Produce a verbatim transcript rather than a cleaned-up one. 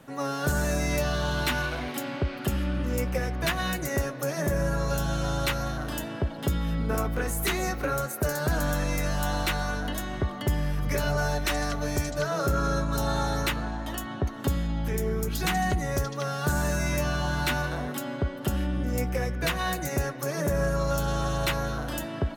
Моя никогда не была, но прости, просто я в голове выдумал. Ты уже не моя, никогда не была.